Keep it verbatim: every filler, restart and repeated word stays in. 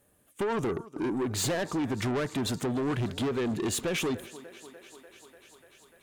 further exactly the directives that the Lord had given, especially